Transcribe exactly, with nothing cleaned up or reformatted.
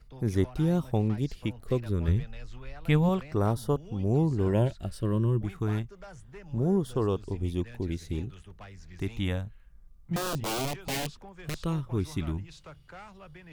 যেতিয়া সংগীত শিক্ষকজনে কেৱল ক্লাছত মোৰ ল'ৰাৰ আচৰণৰ বিষয়ে মোৰ ওচৰত অভিযোগ কৰিছিল তেতিয়া মই হতাশ হৈছিলোঁ।